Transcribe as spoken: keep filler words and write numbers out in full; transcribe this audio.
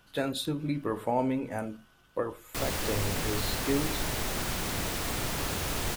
extensively performing and perfecting his skills.